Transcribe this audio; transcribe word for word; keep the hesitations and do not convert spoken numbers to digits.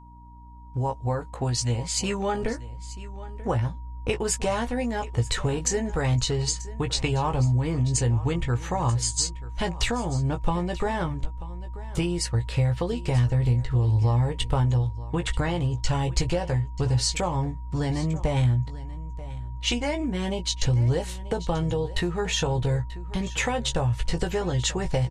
What work was this, you wonder? Well, it was gathering up the twigs and branches which the autumn winds and winter frosts had thrown upon the ground. These were carefully gathered into a large bundle, which Granny tied together with a strong linen band. She then managed to lift the bundle to her shoulder and trudged off to the village with it.